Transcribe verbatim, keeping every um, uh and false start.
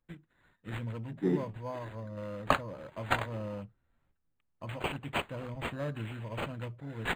Et j'aimerais beaucoup avoir, euh, avoir, euh, avoir cette expérience-là de vivre à Singapour et